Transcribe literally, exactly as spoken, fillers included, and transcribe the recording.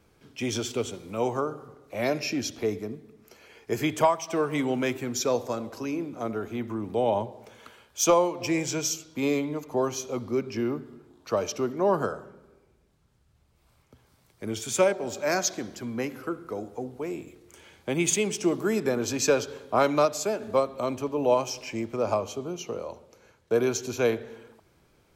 Jesus doesn't know her, and she's pagan. If he talks to her, he will make himself unclean under Hebrew law. So Jesus, being, of course, a good Jew, tries to ignore her. And his disciples ask him to make her go away. And he seems to agree then as he says, I am not sent but unto the lost sheep of the house of Israel. That is to say,